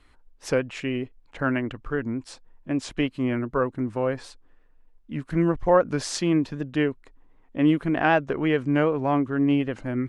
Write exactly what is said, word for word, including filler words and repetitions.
said she, turning to Prudence, and speaking in a broken voice. "You can report this scene to the Duke, and you can add that we have no longer need of him.